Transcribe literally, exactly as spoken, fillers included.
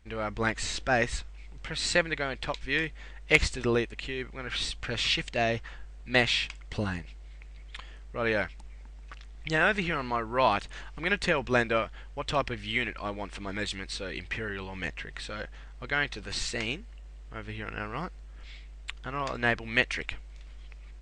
into our blank space. Press seven to go in top view, X to delete the cube. I'm going to press Shift A, mesh plane. Rightio. Now over here on my right, I'm going to tell Blender what type of unit I want for my measurements, so imperial or metric. So I'll go into the scene over here on our right, and I'll enable metric.